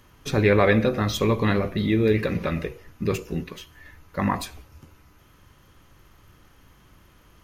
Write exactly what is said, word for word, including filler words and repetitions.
Salió a la venta tan solo con el apellido del cantante: Camacho.